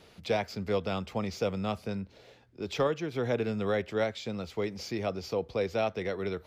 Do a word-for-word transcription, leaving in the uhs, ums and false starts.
Jacksonville down twenty-seven nothing. The Chargers are headed in the right direction. Let's wait and see how this all plays out. They got rid of their